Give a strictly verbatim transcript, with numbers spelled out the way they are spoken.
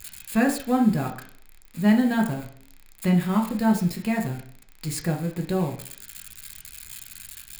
First one duck, then another, then half a dozen together, discovered the dog.